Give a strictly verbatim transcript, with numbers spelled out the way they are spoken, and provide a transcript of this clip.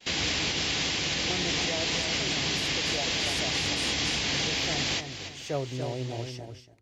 When the judge pronounced the death sentence, the defendant showed no emotion.